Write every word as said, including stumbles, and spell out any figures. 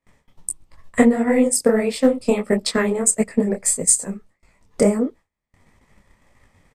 Another inspiration came from China's economic system. Then,